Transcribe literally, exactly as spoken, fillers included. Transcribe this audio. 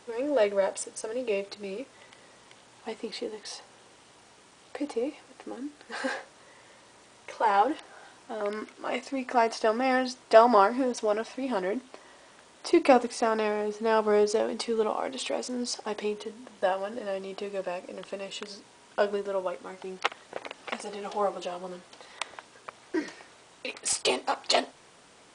wearing leg wraps that somebody gave to me. I think she looks pretty with one. Cloud. Um, my three Clydesdale mares, Delmar, who is one of three hundred, two Celtic Sound arrows, an Alvarezzo, and two little artist resins. I painted that one, and I need to go back and finish his ugly little white marking, because I did a horrible job on them. Stand up, Jen.